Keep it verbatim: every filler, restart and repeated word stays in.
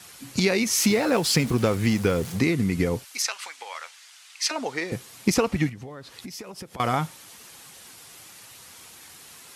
E aí, se ela é o centro da vida dele, Miguel, e se ela for embora? E se ela morrer? E se ela pedir o divórcio? E se ela separar?